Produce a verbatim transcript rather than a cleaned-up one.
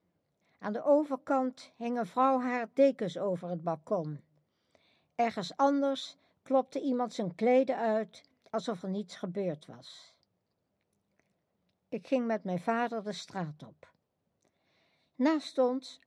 Aan de overkant hing een vrouw haar dekens over het balkon. Ergens anders klopte iemand zijn kleden uit, alsof er niets gebeurd was. Ik ging met mijn vader de straat op. Naast ons